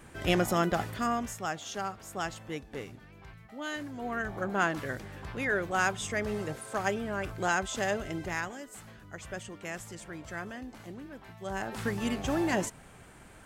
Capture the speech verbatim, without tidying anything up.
Amazon.com slash shop slash Big B. One more reminder, we are live streaming the Friday night live show in Dallas. Our special guest is Ree Drummond, and we would love for you to join us.